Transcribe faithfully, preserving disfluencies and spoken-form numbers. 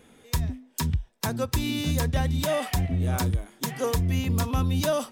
I go be your daddy, yo. Yeah, you go be my mommy, yo.